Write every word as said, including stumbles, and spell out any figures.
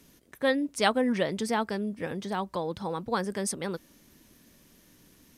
跟只要跟人就是要跟人就是要沟通嘛，不管是跟什么样的